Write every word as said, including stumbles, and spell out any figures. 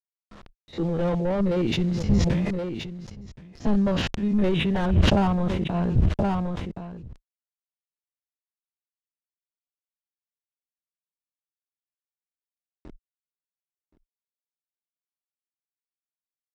Selon moi, mais je ne sais pas, mais je ne sais pas. Ça ne marche plus, mais je n'arrive pas à m'en séparer, pas à m'en séparer.